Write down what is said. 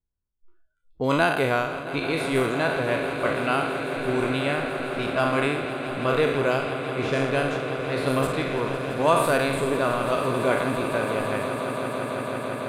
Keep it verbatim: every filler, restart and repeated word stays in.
ਉਨ੍ਹਾਂ ਕਿਹਾ ਕਿ ਇਸ ਯੋਜਨਾ ਤਹਿਤ ਪਟਨਾ, ਪੂਰਨੀਆ, ਸੀਤਾਮੜ੍ਹੀ, ਮਧੇਪੁਰਾ, ਕਿਸ਼ਨਗੰਜ ਤੇ ਸਮਸਤੀਪੁਰ ਬਹੁਤ ਸਾਰੀਆਂ ਸੁਵਿਧਾਵਾਂ ਦਾ ਉਦਘਾਟਨ ਕੀਤਾ ਗਿਆ ਹੈ।